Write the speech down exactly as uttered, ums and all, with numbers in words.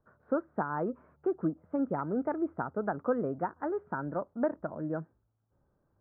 Sossai, che qui sentiamo intervistato dal collega Alessandro Bertoglio.